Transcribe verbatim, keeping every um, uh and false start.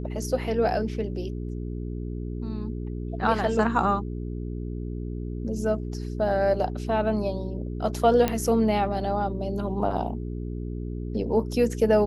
بحسه حلو قوي في البيت. مم. اه لا بيخلوا الصراحة اه بالظبط. فلا فعلا يعني اطفال بحسهم نعمة نوعا ما ان هم يبقوا كيوت كده